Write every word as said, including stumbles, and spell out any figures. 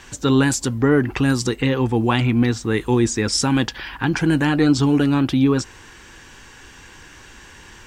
The Lester Bird clears the air over why he missed the O A C S summit, and Trinidadians holding on to U S